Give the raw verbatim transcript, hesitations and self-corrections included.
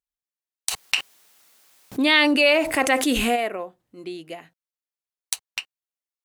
Nyange kata kihero ndiga.